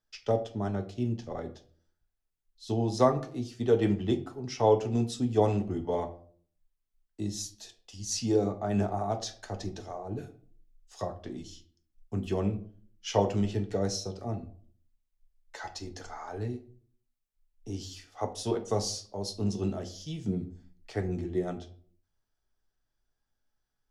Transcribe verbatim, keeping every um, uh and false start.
Stadt meiner Kindheit. So sank ich wieder den Blick und schaute nun zu Jon rüber. »Ist dies hier eine Art Kathedrale?« fragte ich, und Jon schaute mich entgeistert an. »Kathedrale? Ich hab so etwas aus unseren Archiven kennengelernt.«